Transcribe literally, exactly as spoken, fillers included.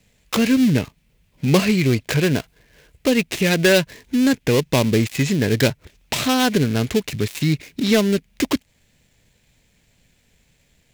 ꯀꯔꯝꯅ ꯃꯍꯩꯔꯣꯏ ꯈꯔꯅ ꯄꯔꯤꯈ꯭ꯌꯥꯗ ꯅꯠꯇꯕ ꯄꯥꯝꯕꯩ ꯁꯤꯖꯤꯟꯅꯔꯒ ꯐꯥꯗꯅ ꯅꯥꯟꯊꯣꯛꯈꯤꯕꯁꯤ ꯌꯥꯝꯅ ꯇꯨꯀꯠ